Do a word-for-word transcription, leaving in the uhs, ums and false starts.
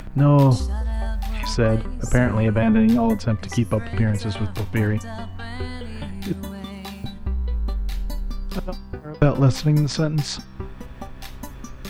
No, she said, apparently abandoning all attempt to keep up appearances with Porphyry. Without lessening the sentence.